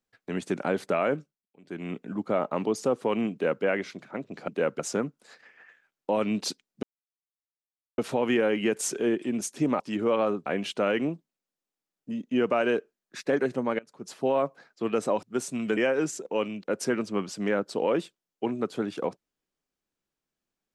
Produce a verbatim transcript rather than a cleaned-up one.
nämlich den Alf Dahl und den Luca Armbruster von der Bergischen Krankenkasse der Besse. Und bevor wir jetzt äh, ins Thema die Hörer einsteigen, die, ihr beide stellt euch noch mal ganz kurz vor, sodass auch wissen, wer er ist, und erzählt uns mal ein bisschen mehr zu euch und natürlich auch